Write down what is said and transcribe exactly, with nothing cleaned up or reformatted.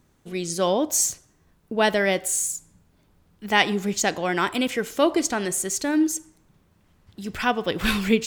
results, whether it's that you've reached that goal or not. And if you're focused on the systems, you probably will reach